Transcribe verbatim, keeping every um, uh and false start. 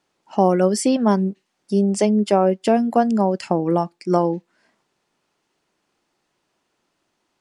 何老師問現正在將軍澳桃樂路